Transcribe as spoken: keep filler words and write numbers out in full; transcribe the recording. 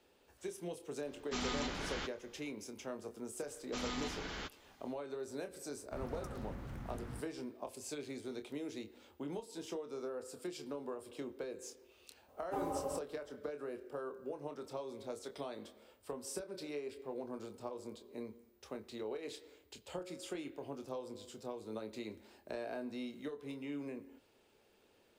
This must present a great dilemma to psychiatric teams in terms of the necessity of admission. And while there is an emphasis, and a welcome one, on the provision of facilities within the community, we must ensure that there are a sufficient number of acute beds. Ireland's psychiatric bed rate per one hundred thousand has declined from seventy-eight per one hundred thousand in twenty oh eight to thirty-three per one hundred thousand in two thousand nineteen, uh, and the European Union